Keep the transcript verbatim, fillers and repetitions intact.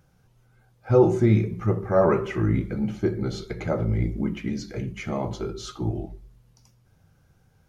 Healthy Preparatory and Fitness Academy which is a charter school.